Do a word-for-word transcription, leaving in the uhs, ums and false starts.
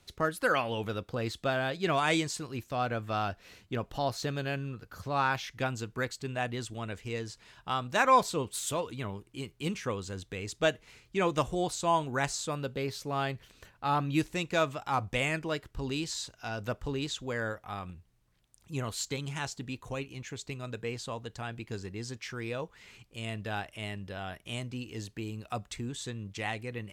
parts. They're all over the place, but uh, you know, I instantly thought of uh, you know, Paul Simonon, The Clash, Guns of Brixton. That is one of his. Um, that also so you know in, intros as bass, but you know, the whole song rests on the bass line. Um, you think of a band like Police, uh, the Police, where um, you know, Sting has to be quite interesting on the bass all the time because it is a trio, and uh, and uh, Andy is being obtuse and jagged and